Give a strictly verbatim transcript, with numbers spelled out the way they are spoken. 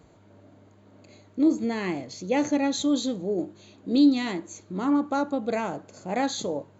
Ну знаешь, я хорошо живу. Менять, мама, папа, брат, хорошо.